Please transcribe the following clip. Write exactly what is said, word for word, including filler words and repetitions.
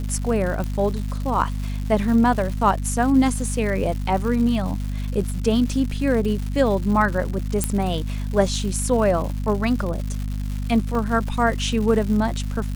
square of folded cloth that her mother thought so necessary at every meal. Its dainty purity filled Margaret with dismay, lest she soil or wrinkle it, and for her part she would have much preferred